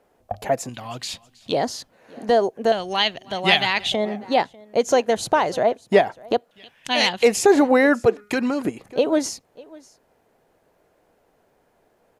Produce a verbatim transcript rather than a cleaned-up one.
Cats and dogs. Yes. The the live the live yeah. action. Yeah. It's like they're spies, right? Yeah. Yep. I have. It's such a weird but good movie. It was. It was.